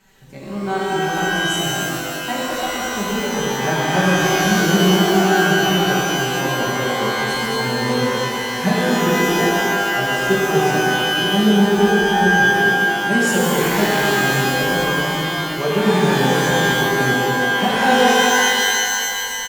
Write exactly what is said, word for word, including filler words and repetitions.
ليس